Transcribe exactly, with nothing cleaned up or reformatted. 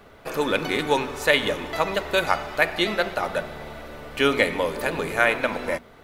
Thủ lĩnh nghĩa quân xây dựng thống nhất kế hoạch tác chiến đánh tàu địch. Trưa ngày mười tháng mười hai năm một nghìn